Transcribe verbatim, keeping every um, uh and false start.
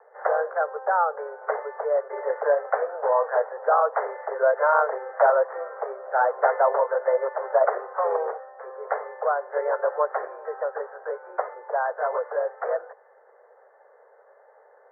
看不到你，听不见你的声音，我开始着急，去了哪里？掉了心情，才想到我们没有住在一起。已经习惯这样的默契，就像随时随地你待在我身边。